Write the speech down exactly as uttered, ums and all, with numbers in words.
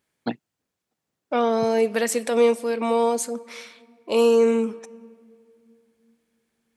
Ay, Brasil también fue hermoso. Em